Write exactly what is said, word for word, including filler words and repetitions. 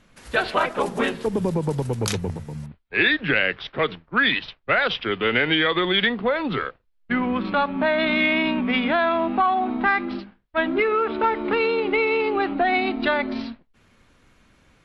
Just like a whiz. Ajax cuts grease faster than any other leading cleanser. You'll stop paying the elbow tax when you start cleaning with Ajax.